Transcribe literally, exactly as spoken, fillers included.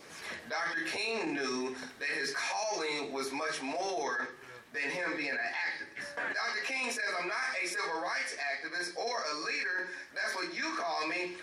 Doctor King knew that his calling was much more than him being an activist. Doctor King says, I'm not a civil rights activist or a leader. That's what you call me.